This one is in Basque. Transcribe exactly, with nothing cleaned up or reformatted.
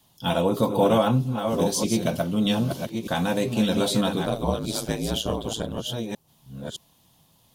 Aragoiko koroan, bereziki Katalunian, Kanarekin erlazionatutako hiztegia sortu zen.